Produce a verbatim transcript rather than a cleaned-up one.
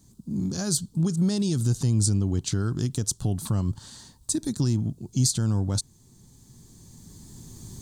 as with many of the things in The Witcher, it gets pulled from typically Eastern or Western